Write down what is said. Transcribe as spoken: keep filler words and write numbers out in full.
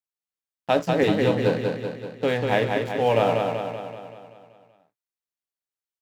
还是可以用的，对，还不错啦。